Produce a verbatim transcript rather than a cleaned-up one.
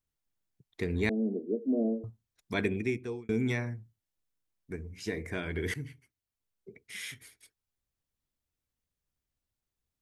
Trần gian là một giấc mơ. Bà đừng có đi tu nữa nha, đừng dạy khờ được.